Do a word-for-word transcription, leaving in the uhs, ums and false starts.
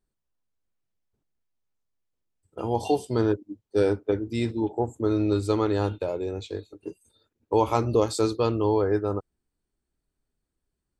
هو خوف من التجديد وخوف من ان الزمن يعدي علينا، شايفه كده. هو عنده احساس بقى ان هو ايه ده، انا